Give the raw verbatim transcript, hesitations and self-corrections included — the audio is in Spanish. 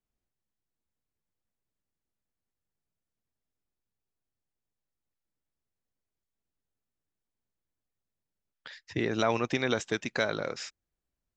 Sí, es la uno tiene la estética de las,